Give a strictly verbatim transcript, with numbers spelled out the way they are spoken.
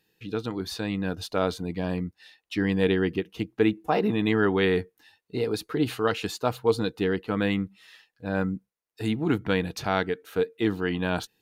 doesn't it? We've seen uh, the stars in the game during that era get kicked, but he played in an era where, yeah, it was pretty ferocious stuff, wasn't it, Derek? I mean, um, he would have been a target for every nasty